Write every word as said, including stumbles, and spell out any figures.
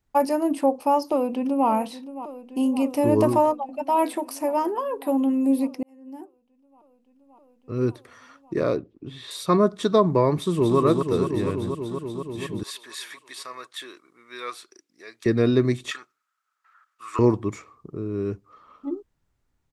Aca'nın çok fazla ödülü var. İngiltere'de Doğru. falan o kadar çok seven var ki onun müziklerini. Evet. Ya sanatçıdan bağımsız olarak da yani şimdi spesifik bir sanatçı biraz ya genellemek için zordur. Ee, Hı?